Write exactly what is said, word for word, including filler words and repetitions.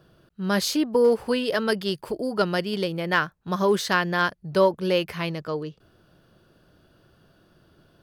ꯃꯁꯤꯕꯨ ꯍꯨꯏ ꯑꯃꯒꯤ ꯈꯨꯎꯒ ꯃꯔꯤ ꯂꯩꯅꯅ ꯃꯍꯧꯁꯥꯅ ꯗꯣꯒꯂꯦꯒ ꯍꯥꯏꯅ ꯀꯧꯏ꯫